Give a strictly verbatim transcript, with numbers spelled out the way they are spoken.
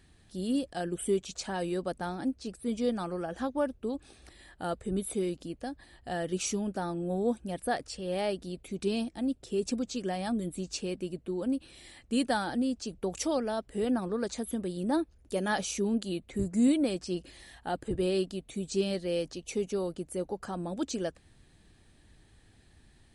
ki lukso chi cha yo batang an chik sun jo nalo la lakwar tu phemi chhe ki ta rikshung ta ngo nyarcha che gi thuden ani khe chibu chik la yang ngunji che de gi tu ani di da ani chik dokcho la phe nalo la chachun ba ina yana shung gi thugu ne chik phebe gi thujen re chik chojo gi je ko kha mangbu chik la